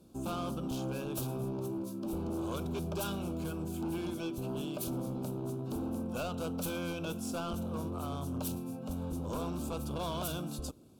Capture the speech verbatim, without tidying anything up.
Farben schwelgen und Gedanken Flügel kriegen, Wörter, Töne zart umarmen, unverträumt